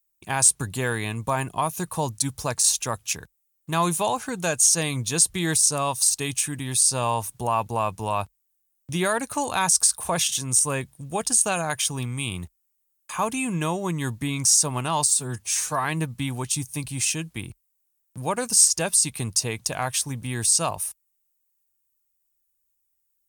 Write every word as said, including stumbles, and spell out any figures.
Aspergerian by an author called Duplex Structure. Now, we've all heard that saying, just be yourself, stay true to yourself, blah, blah, blah. The article asks questions like, what does that actually mean? How do you know when you're being someone else or trying to be what you think you should be? What are the steps you can take to actually be yourself?